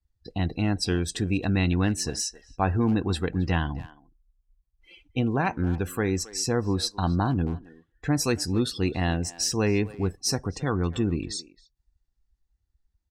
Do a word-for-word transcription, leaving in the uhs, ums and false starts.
and answers to the amanuensis, by whom it was written down. In Latin, the phrase servus a manu translates loosely as slave with secretarial duties.